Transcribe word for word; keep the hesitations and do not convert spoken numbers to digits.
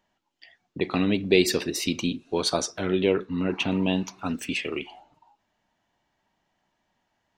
The economic base of the city was as earlier merchantmen and fishery.